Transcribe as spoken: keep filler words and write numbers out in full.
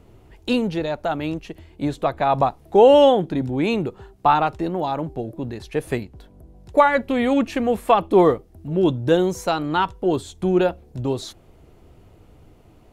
Indiretamente, isto acaba contribuindo para atenuar um pouco deste efeito. Quarto e último fator, mudança na postura dos